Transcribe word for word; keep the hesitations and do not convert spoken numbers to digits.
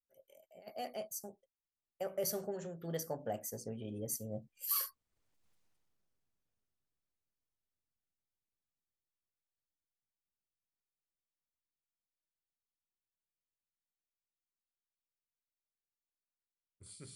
É, é- são, é- são conjunturas complexas, eu diria assim, né?